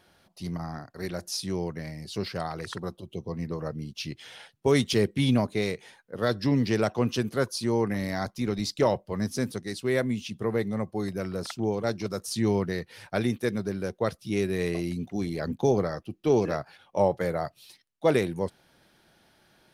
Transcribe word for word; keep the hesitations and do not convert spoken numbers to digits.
ottima relazione sociale, soprattutto con i loro amici. Poi c'è Pino che raggiunge la concentrazione a tiro di schioppo, nel senso che i suoi amici provengono poi dal suo raggio d'azione all'interno del quartiere in cui ancora tuttora opera. Qual è il vostro